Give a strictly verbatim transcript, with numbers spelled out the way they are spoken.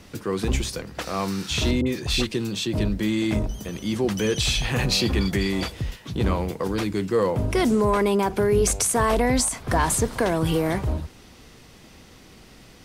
Rose interesting. Um, she she can she can be an evil bitch, and she can be, you know, a really good girl. Good morning, Upper East Siders. Gossip Girl here.